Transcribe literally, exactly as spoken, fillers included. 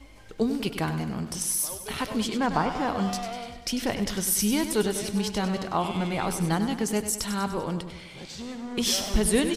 umgegangen und das hat mich immer weiter und tiefer interessiert, sodass ich mich damit auch immer mehr auseinandergesetzt habe und ich persönlich